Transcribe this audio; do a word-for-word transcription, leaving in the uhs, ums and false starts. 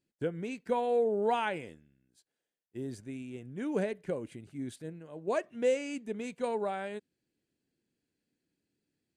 DeMeco Ryans is the new head coach in Houston. What made DeMeco Ryans